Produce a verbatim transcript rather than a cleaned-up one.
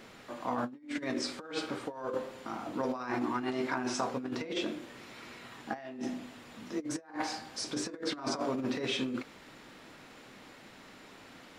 our nutrients first before uh, relying on any kind of supplementation. And the exact specifics around supplementation